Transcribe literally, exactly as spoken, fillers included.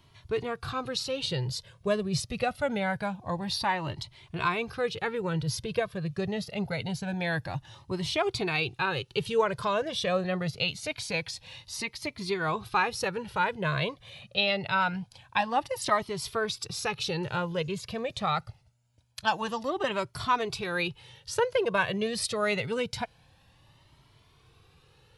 but in our conversations, whether we speak up for America or we're silent. And I encourage everyone to speak up for the goodness and greatness of America. Well, the show tonight, uh, if you want to call in the show, the number is eight six six, six six zero, five seven five nine. And um, I love to start this first section of Ladies Can We Talk uh, with a little bit of a commentary, something about a news story that really touched